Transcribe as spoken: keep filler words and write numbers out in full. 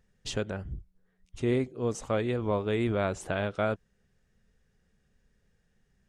شدم که یک عذرخواهی واقعی و از ته قلب